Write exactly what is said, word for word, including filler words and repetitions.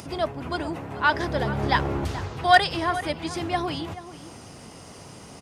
दिन पूर्व आघात लगी सेफ्टी चेमिया हुई